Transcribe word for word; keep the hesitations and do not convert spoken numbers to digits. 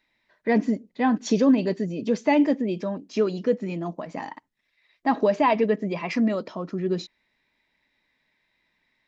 让自己让其中的一个自己，就三个自己中只有一个自己能活下来，但活下来这个自己还是没有逃出这个